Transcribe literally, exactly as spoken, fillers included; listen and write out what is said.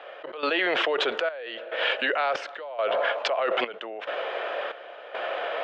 You're believing for today, you ask God to open the door.